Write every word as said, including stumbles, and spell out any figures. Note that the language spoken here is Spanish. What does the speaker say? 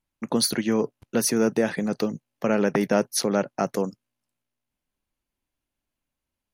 construyó la ciudad de Ajenatón para la deidad solar Atón.